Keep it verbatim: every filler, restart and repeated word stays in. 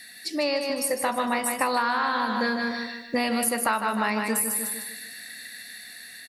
mesmo, você estava mais calada, né? Você estava mais